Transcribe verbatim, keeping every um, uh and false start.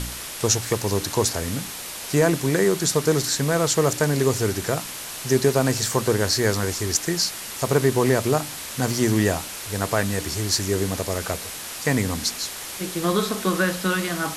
τόσο πιο αποδοτικός θα είναι. Και η άλλη που λέει ότι στο τέλος της ημέρας όλα αυτά είναι λίγο θεωρητικά, διότι όταν έχεις φόρτο εργασίας να διαχειριστείς, θα πρέπει πολύ απλά να βγει η δουλειά για να πάει μια επιχείρηση δύο βήματα παρακάτω. Ποια είναι η γνώμη σας? Ξεκινώντας από το δεύτερο, για να